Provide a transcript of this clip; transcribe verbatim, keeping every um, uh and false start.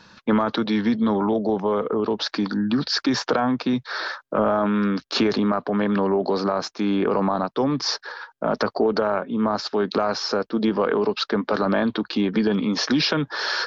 ima tudi vidno vlogo v Evropski ljudski stranki, um, kjer ima pomembno vlogo zlasti Romana Tomc, uh, tako da ima svoj glas tudi v Evropskem parlamentu, ki je viden in slišen.